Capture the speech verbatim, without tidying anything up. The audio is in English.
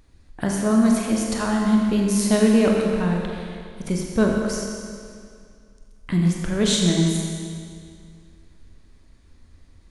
as long as his time had been solely occupied with his books and his parishioners.